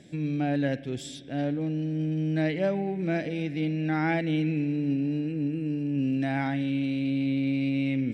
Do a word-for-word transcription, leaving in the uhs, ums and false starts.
ثم لتسألن يومئذ عن النعيم.